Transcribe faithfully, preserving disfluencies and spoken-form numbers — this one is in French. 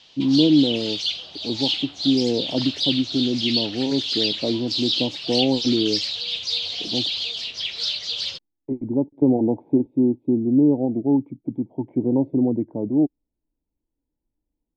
Même euh, voir tout ce qui est euh, habits traditionnels du Maroc, euh, par exemple le kaftan, le... Donc, exactement. Donc, c'est c'est- c'est le meilleur endroit où tu peux te procurer non seulement des cadeaux,